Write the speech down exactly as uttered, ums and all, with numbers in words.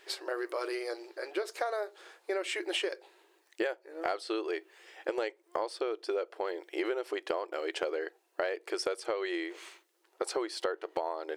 from everybody, and, and just kind of, you know, shooting the shit. Yeah, you know? Absolutely. And, like, also to that point, even if we don't know each other, right, because that's how we... That's how we start to bond and